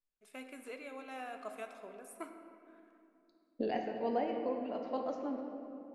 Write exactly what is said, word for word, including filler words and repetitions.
فيها كيدز اريا ولا كافيهات خالص؟ للاسف والله خروج الاطفال اصلا